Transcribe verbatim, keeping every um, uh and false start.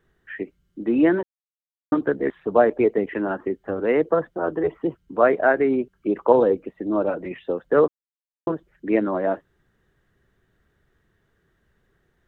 šī diena, un tad es vai pieteikšanās ir caur e-pasta adresi, vai arī ir kolēģi, kas ir norādījuši savus telefonus, vienojās